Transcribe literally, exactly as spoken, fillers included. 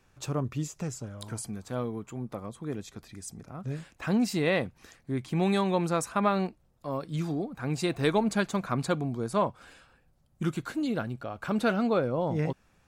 처럼 비슷했어요. 그렇습니다. 제가 좀 이따가 소개를 시켜드리겠습니다. 네? 당시에 그 김홍영 검사 사망 어, 이후 당시에 대검찰청 감찰본부에서 이렇게 큰일이 나니까 감찰을 한 거예요. 예.